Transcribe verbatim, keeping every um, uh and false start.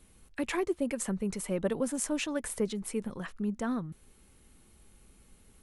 I tried to think of something to say, but it was a social exigency that left me dumb.